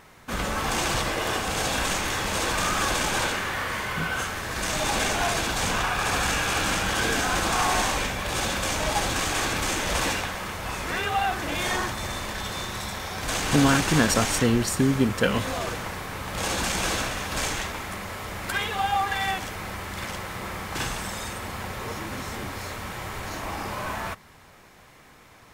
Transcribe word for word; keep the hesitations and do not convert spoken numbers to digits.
Hur märker ni så att säger sig inte då?